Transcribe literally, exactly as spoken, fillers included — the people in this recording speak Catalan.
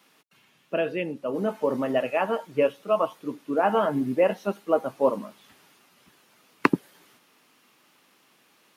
Presenta una forma allargada i es troba estructurada en diverses plataformes.